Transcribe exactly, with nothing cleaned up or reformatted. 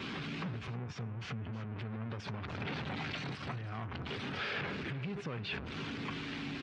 Besonders, dann musst du nicht mal mit jemand anders machen. Naja, wie geht's euch?